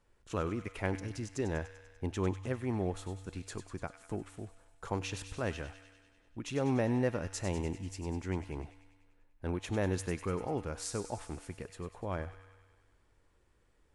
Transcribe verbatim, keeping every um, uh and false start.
Slowly the Count ate his dinner, enjoying every morsel that he took with that thoughtful, conscious pleasure, which young men never attain in eating and drinking, and which men as they grow older so often forget to acquire.